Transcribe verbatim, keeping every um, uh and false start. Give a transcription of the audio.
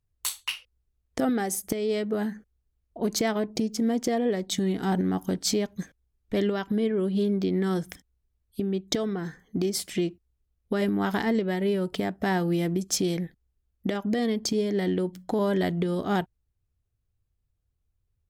Thomas Tayebwa ocako tic macalo lacung i ot moko cik pi lwak me Ruhindi North i Mitoma District wa i mwaka alip aryo ki apar wiye abicel, dok bene tye lalup kor ladwo ot